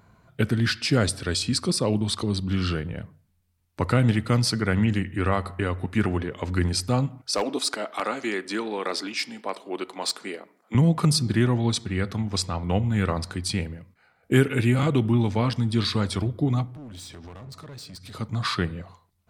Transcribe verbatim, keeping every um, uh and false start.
Это лишь часть российско-саудовского сближения. Пока американцы громили Ирак и оккупировали Афганистан, Саудовская Аравия делала различные подходы к Москве, но концентрировалась при этом в основном на иранской теме. Эр-Рияду было важно держать руку на пульсе в иранско-российских отношениях.